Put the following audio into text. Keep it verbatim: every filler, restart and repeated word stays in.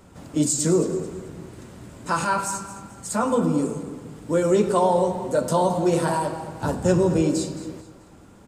It's true. Perhaps some of you will recall the talk we had at Pebble Beach